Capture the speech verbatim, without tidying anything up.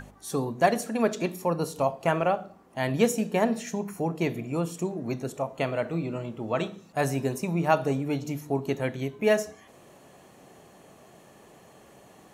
So that is pretty much it for the stock camera. And yes, you can shoot four K videos too with the stock camera too. You don't need to worry. As you can see, we have the U H D four K thirty F P S.